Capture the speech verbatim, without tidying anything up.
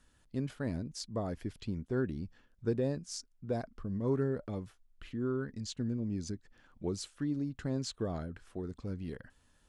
In France, by fifteen thirty, the dance, that promoter of pure instrumental music, was freely transcribed for the clavier.